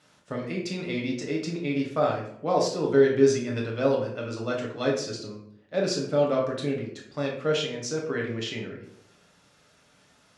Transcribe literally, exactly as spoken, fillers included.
From eighteen eighty to eighteen eighty-five, while still very busy in the development of his electric light system, Edison found opportunity to plant crushing and separating machinery.